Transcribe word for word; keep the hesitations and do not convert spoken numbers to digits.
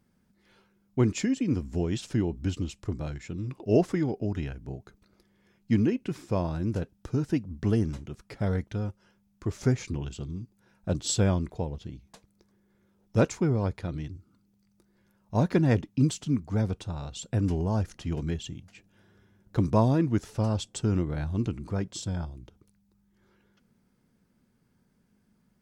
When choosing the voice for your business promotion or for your audiobook, you need to find that perfect blend of character, professionalism, and sound quality. That's where I come in. I can add instant gravitas and life to your message, combined with fast turnaround and great sound.